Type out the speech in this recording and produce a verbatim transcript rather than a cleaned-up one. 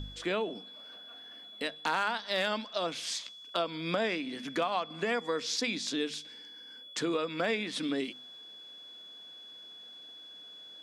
Go. I am amazed. God never ceases to amaze me.